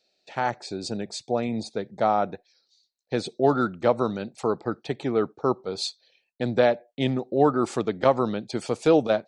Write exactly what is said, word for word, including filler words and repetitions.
taxes and explains that God has ordered government for a particular purpose, and that in order for the government to fulfill that